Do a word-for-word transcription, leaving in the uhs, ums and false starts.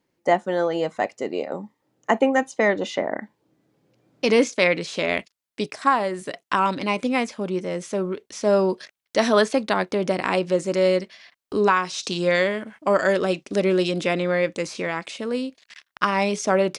definitely affected you. I think that's fair to share. It is fair to share because, um, and I think I told you this. So, so the holistic doctor that I visited last year, or, or like literally in January of this year, actually, I started